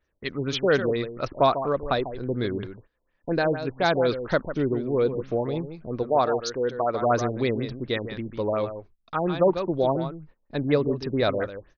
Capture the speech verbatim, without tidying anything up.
It was assuredly a spot for a pipe and a mood, and as the shadows crept through the wood before me, and the water stirred by the rising wind began to beat below, I invoked the one and yielded to the other,